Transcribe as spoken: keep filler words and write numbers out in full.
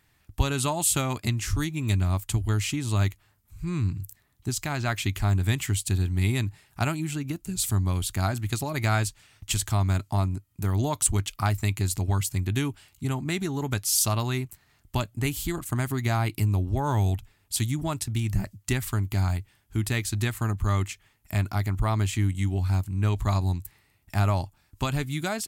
but is also intriguing enough to where she's like, hmm, this guy's actually kind of interested in me. And I don't usually get this from most guys, because a lot of guys just comment on their looks, which I think is the worst thing to do. You know, maybe a little bit subtly, but they hear it from every guy in the world. So you want to be that different guy who takes a different approach, and I can promise you, you will have no problem at all. But have you guys